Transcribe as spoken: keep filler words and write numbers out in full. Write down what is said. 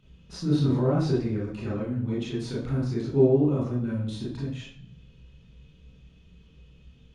It's the veracity of the killer in which it surpasses all other known statistics.